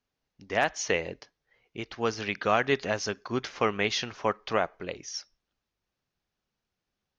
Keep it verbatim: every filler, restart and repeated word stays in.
That said, it was regarded as a good formation for trap plays.